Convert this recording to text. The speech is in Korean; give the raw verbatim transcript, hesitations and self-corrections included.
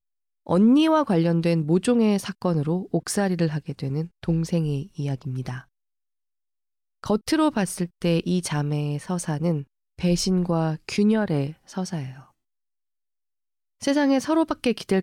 언니와 관련된 모종의 사건으로 옥살이를 하게 되는 동생의 이야기입니다. 겉으로 봤을 때 이 자매의 서사는 배신과 균열의 서사예요. 세상에 서로밖에 기댈